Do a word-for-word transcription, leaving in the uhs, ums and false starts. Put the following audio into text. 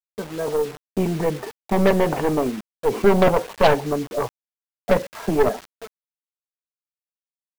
level yielded hominid remains, a humorous fragment of Pet Seer.